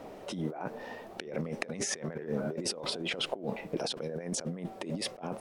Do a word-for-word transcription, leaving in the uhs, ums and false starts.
attiva per mettere insieme le, le risorse di ciascuno, e la sovrintendenza mette gli spazi